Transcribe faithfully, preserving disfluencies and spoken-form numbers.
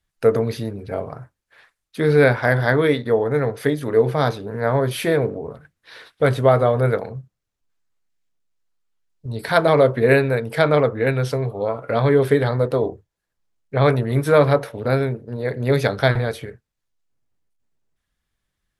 的东西，你知道吧？就是还还会有那种非主流发型，然后炫舞，乱七八糟那种。你看到了别人的，你看到了别人的生活，然后又非常的逗，然后你明知道他土，但是你你又想看下去。